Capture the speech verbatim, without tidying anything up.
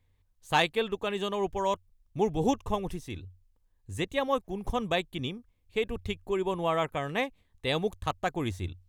Cycle দোকানীজনৰ ওপৰত মোৰ বহুত খং উঠিছিল যেতিয়া মই কোনখন বাইক কিনিম সেইটো ঠিক কৰিব নোৱাৰাৰ কাৰণে তেওঁ মোক ঠাট্টা কৰিছিল।